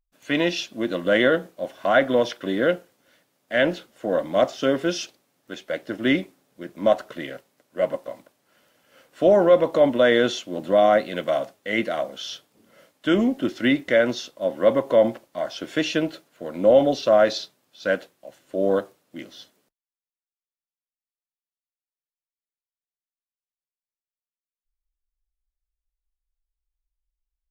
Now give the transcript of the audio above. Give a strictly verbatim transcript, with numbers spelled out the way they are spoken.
Finish with a layer of high gloss clear and for a matte surface, respectively, with matte clear rubber comp. Four rubber comp layers will dry in about eight hours. Two to three cans of rubber comp are sufficient for a normal size set of four wheels.